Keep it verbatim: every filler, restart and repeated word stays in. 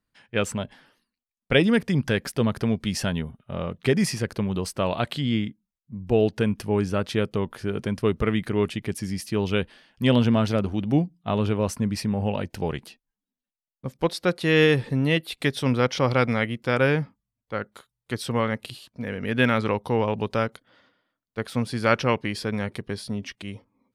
Jasné. Prejdime k tým textom a k tomu písaniu. Kedy si sa k tomu dostal? Aký bol ten tvoj začiatok, ten tvoj prvý krôčik, keď si zistil, že nielen, že máš rád hudbu, ale že vlastne by si mohol aj tvoriť? No v podstate hneď, keď som začal hrať na gitare, tak keď som mal nejakých, neviem, jedenásť rokov alebo tak, tak som si začal písať nejaké pesničky.